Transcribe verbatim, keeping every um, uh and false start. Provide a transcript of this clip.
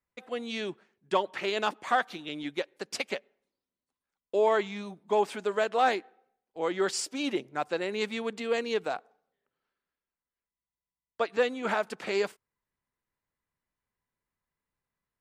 like when you don't pay enough parking and you get the ticket, or you go through the red light, or you're speeding. Not that any of you would do any of that. But then you have to pay a